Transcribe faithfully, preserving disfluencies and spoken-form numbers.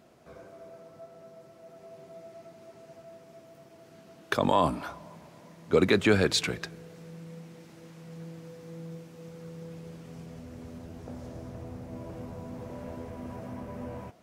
Come on. Gotta get your head straight.